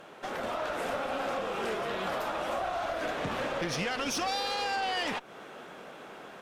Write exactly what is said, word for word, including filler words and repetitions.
Is Januzaj!